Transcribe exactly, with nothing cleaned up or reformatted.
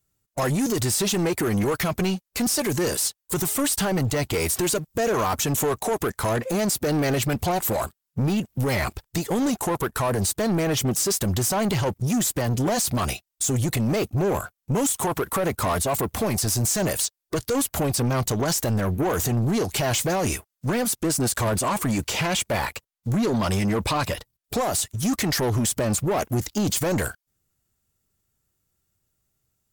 Are you the decision maker in your company? Consider this. For the first time in decades, there's a better option for a corporate card and spend management platform. Meet Ramp, the only corporate card and spend management system designed to help you spend less money so you can make more. Most corporate credit cards offer points as incentives, but those points amount to less than their worth in real cash value. Ramp's business cards offer you cash back, real money in your pocket. Plus, you control who spends what with each vendor.